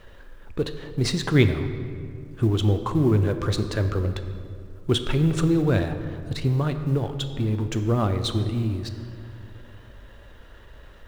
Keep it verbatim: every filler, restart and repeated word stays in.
But Missus Greenow, who was more cool in her present temperament, was painfully aware that he might not be able to rise with ease.